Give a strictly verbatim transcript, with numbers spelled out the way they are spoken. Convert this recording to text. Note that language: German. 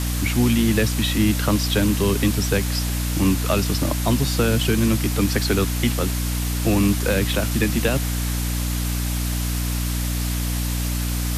Schwule, lesbische, Transgender, Intersex und alles, was noch anderes äh, Schönes noch gibt an sexueller Vielfalt und äh, Geschlechtsidentität.